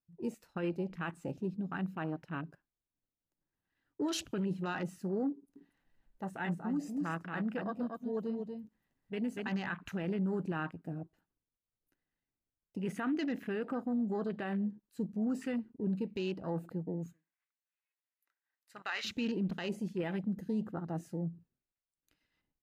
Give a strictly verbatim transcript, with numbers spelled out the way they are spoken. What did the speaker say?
ist heute tatsächlich noch ein Feiertag. Ursprünglich war es so, dass ein Bußtag angeordnet wurde, wenn es eine aktuelle Notlage gab. Die gesamte Bevölkerung wurde dann zu Buße und Gebet aufgerufen. Zum Beispiel im Dreißigjährigen Krieg war das so.